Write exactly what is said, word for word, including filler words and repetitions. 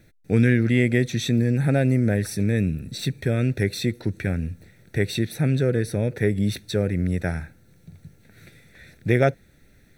오늘 우리에게 주시는 하나님 말씀은 시편 백십구 편 백십삼 절에서 백이십 절입니다. 내가